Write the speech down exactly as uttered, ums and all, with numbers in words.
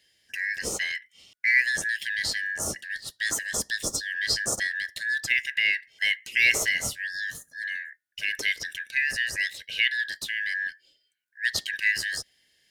the set. Uh, these new commissions, which basically speaks to your mission statement, can you talk about that process where you've, you know, contacted composers, like how do you determine which composers